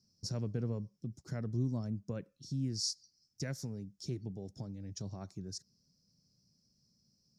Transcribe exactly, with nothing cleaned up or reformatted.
have a bit of a, a crowded blue line, but he is definitely capable of playing N H L hockey. This